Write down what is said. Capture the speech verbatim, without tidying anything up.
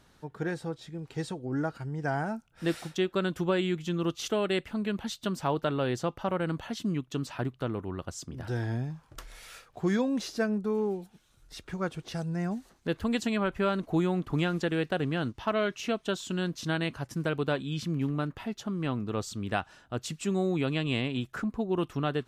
그래서 지금 계속 올라갑니다. 네, 국제유가는 두바이 이후 기준으로 칠월에 평균 팔십 점 사오 달러에서 팔월에는 팔십육 점 사육 달러로 올라갔습니다. 네. 고용시장도 지표가 좋지 않네요. 네, 통계청이 발표한 고용 동향 자료에 따르면 팔월 취업자 수는 지난해 같은 달보다 이십육만 팔천 명 늘었습니다. 어, 집중호우 영향에 이 큰 폭으로 둔화됐,